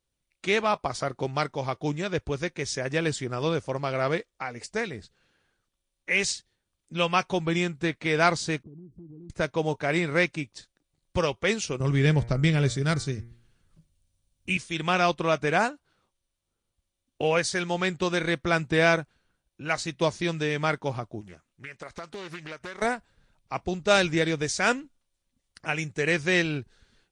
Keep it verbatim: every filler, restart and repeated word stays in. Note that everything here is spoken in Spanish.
¿Qué va a pasar con Marcos Acuña después de que se haya lesionado de forma grave Alex Telles? ¿Es lo más conveniente quedarse con un futbolista como Karim Rekic, propenso, no olvidemos, también a lesionarse, y firmar a otro lateral? ¿O es el momento de replantear la situación de Marcos Acuña? Mientras tanto, desde Inglaterra apunta el diario The Sun al interés del